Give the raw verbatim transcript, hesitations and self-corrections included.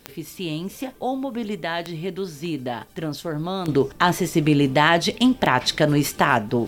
deficiência ou mobilidade reduzida, transformando a acessibilidade em prática no Estado.